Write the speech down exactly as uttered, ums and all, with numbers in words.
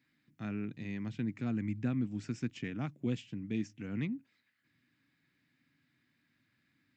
על uh, מה שנקרא למידה מבוססת שאלה, question based learning.